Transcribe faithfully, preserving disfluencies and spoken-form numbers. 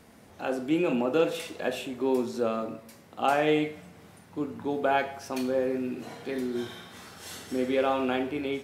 As being a mother, as she goes, uh, I could go back somewhere in till maybe around nineteen eighty.